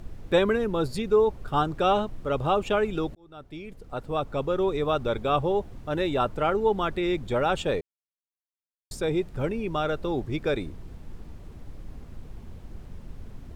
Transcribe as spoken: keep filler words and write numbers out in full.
તેમણે મસ્જિદો, ખાનકાહ, પ્રભાવશાળી લોકોના તીર્થ અથવા કબરો એવા દરગાહો અને યાત્રાળુઓ માટે એક જળાશય સહિત ઘણી ઇમારતો ઊભી કરી.